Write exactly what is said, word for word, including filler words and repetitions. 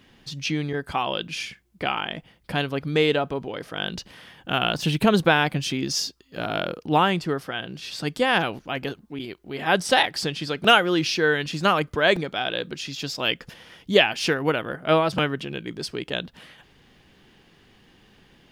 junior college guy, kind of like made up a boyfriend. Uh, so she comes back and she's uh, lying to her friend. She's like, yeah, I guess we, we had sex. And she's like, not really sure. And she's not like bragging about it, but she's just like, yeah, sure, whatever. I lost my virginity this weekend.